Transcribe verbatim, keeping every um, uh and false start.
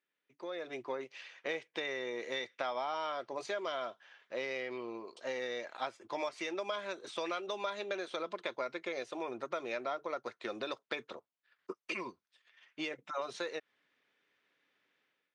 Bitcoin, el Bitcoin este, estaba, ¿cómo se llama? Em, eh, ha- como haciendo más, sonando más en Venezuela, porque acuérdate que en ese momento también andaban con la cuestión de los petros. Y entonces